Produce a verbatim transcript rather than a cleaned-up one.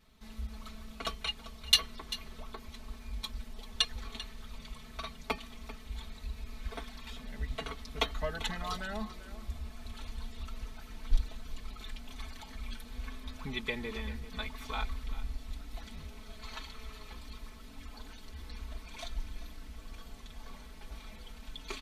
we can put the cotter pin on now. You need to bend it in like flat.